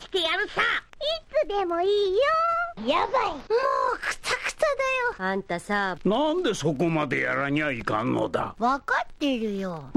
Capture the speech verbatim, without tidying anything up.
来てやるさ。いつでもいいよ。やばい、もうくたくただよ。あんたさ、なんでそこまでやらにゃいかんのだ。分かってるよ。